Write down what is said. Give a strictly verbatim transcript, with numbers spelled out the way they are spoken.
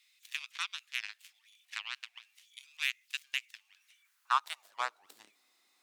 由他们可以来处理台湾的问题，因为这是内政问题，然后电子外国是